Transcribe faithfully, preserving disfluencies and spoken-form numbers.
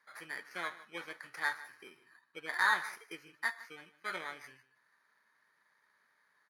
in itself was a catastrophe, but the axe is an excellent fertilizer.